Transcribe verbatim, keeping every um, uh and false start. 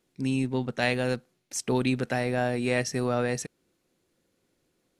नहीं वो बताएगा, स्टोरी बताएगा, ये ऐसे हुआ वैसे।